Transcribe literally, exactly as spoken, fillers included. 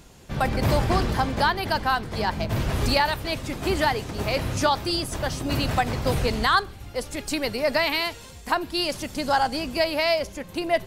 पंडितों को धमकाने का काम किया है। टीआरएफ ने एक चिट्ठी जारी की है। चौंतीस कश्मीरी पंडितों के नाम इस चिट्ठी में दिए गए हैं। धमकी इस चिट्ठी द्वारा दी गई है। इस चिट्ठी में